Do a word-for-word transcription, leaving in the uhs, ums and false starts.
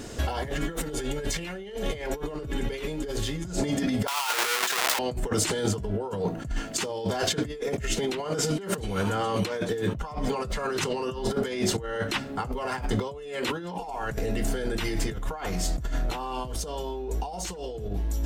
Uh, Andrew Griffin is a Unitarian, and we're going to be debating, does Jesus need to be God in order to atone for the sins of the world? So that should be an interesting one. It's a different one, um, but it's probably going to turn into one of those debates where I'm going to have to go in real hard and defend the deity of Christ. Um, so also